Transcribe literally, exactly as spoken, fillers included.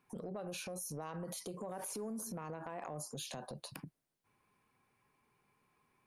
Das Obergeschoss war mit Dekorationsmalerei ausgestattet.